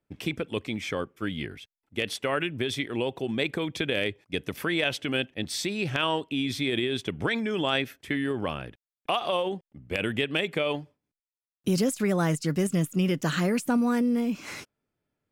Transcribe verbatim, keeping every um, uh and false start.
and keep it looking sharp for years. Get started. Visit your local Maaco today. Get the free estimate and see how easy it is to bring new life to your ride. Uh-oh, better get Maaco. You just realized your business needed to hire someone